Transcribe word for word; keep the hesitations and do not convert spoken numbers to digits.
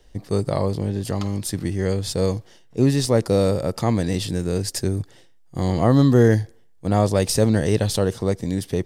I feel like I always wanted to draw my own superhero. So it was just like a, a combination of those two. Um, I remember when I was like seven or eight, I started collecting newspapers.